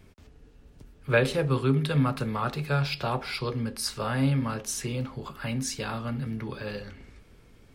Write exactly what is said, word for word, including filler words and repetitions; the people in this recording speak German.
Welcher berühmte Mathematiker starb schon mit zwei mal zehn hoch eins Jahren im Duell?